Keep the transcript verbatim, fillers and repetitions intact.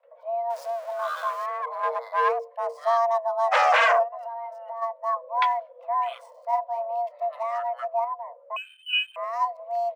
Jesus is the Messiah, or the Christ, the Son of the living God. The word church simply means to gather together. As we